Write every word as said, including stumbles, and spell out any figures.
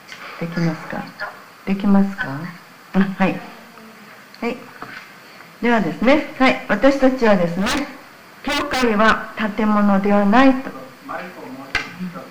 できますか？できますか？はい。はい。ではですね、はい、私たちはですね、教会は建物ではないと。